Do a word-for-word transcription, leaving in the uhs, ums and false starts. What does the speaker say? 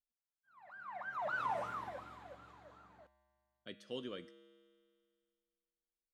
I told you I...